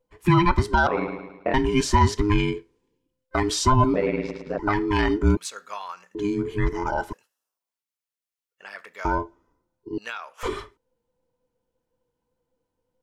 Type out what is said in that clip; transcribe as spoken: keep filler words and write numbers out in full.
filling up his body, and he says to me, "I'm so amazed that my man boobs are gone. Do you hear that often?" And I have to go, "No."